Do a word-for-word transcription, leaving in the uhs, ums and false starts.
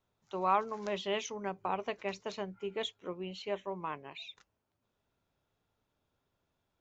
L'actual només és una part d'aquestes antigues províncies romanes.